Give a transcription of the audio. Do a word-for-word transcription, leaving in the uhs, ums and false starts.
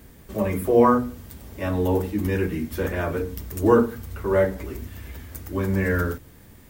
twenty-four and low humidity to have it work correctly. When they're